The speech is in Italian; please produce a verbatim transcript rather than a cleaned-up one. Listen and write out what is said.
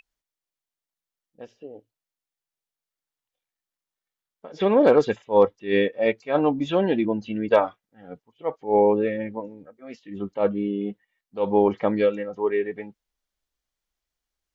Eh sì. Ma secondo me le rose forti è che hanno bisogno di continuità. Eh, purtroppo eh, con- abbiamo visto i risultati dopo il cambio di allenatore repentino.